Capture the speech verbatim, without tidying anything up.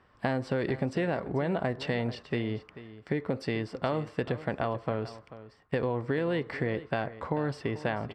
And so you can see that when I change the frequencies of the different L F Os, it will really create that chorusy sound.